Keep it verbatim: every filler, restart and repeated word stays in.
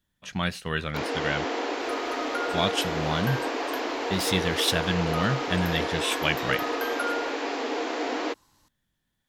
Watch my stories on Instagram. Watch one, they see there's seven more, and then they just swipe right.